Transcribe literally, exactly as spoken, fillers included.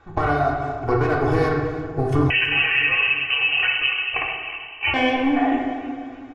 Para volver a coger un flujo.